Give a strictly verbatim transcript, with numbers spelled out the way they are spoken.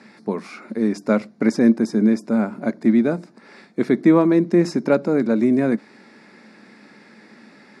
por eh, estar presentes en esta actividad. Efectivamente, se trata de la línea de